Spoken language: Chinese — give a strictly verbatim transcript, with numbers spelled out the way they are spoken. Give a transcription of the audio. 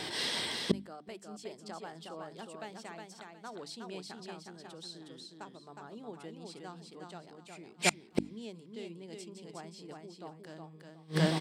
那个被经纪人交办说要去办下一场，那我心里面想象真的就是爸爸妈妈，因为我觉得你写到很多教养剧里面，你对于那个亲情关系的互动跟跟